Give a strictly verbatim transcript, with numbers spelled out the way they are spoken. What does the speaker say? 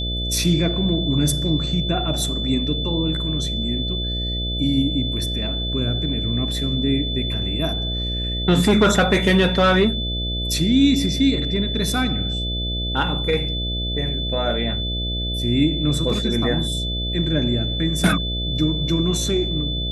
siga como una esponjita absorbiendo todo el conocimiento y, y pues te, pueda tener una opción de, de calidad. ¿Tus hijos está pequeño todavía? Sí, sí, sí, él tiene tres años. Ah, ok, tiene todavía. Sí, nosotros estamos en realidad pensando, yo, yo no sé... No,